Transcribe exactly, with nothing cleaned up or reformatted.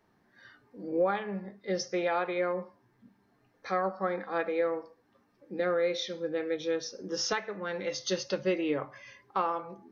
One is the audio, PowerPoint audio narration with images. The second one is just a video. Um,